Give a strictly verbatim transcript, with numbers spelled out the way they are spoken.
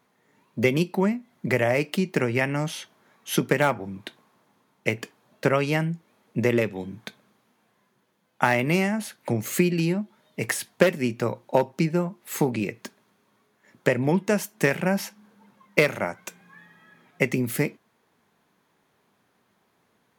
Denique Graeci Troianos superabunt, et Troian delebunt. Aeneas cum filio experdito oppido fugiet, per multas terras errat, et infe